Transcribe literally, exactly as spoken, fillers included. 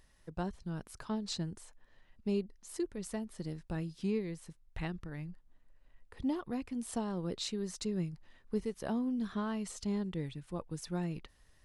Arbuthnot's conscience, made supersensitive by years of pampering, could not reconcile what she was doing with its own high standard of what was right.